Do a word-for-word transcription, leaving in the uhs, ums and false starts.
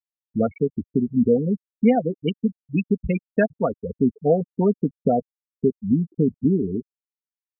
Russia to citizens only? Yeah, they, they could, we could take steps like that. There's all sorts of stuff that we could do